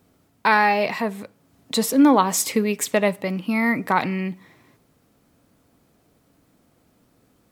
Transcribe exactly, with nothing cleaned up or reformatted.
I have, just in the last two weeks that I've been here, gotten